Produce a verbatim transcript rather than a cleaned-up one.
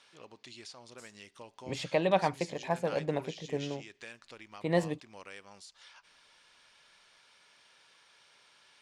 lebo tých je samozrejme niekoľko. مش هكلمك عن فكرة حسن قد ما فكرة إنه في ناس بت...